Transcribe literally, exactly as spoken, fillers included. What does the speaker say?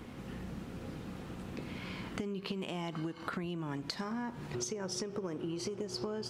Then you can add whipped cream on top. See how simple and easy this was?